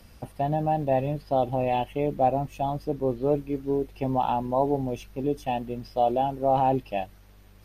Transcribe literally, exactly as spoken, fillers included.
رفتن من در این سالهای اخیر برام شانس بزرگی بود که معما و مشکل چندین ساله‌ام را حل کرد.